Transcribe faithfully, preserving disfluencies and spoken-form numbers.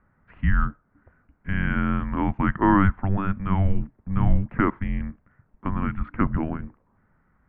here. And I was like, alright, for Lent, no, no caffeine. And then I just kept going.